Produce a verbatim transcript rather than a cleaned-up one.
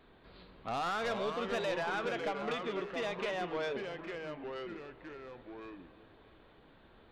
ആകെ മൂത്രിച്ചല്ലേ രാവിലെ കംപ്ലീറ്റ് വൃത്തിയാക്കിയാ ഞാൻ പോയത്.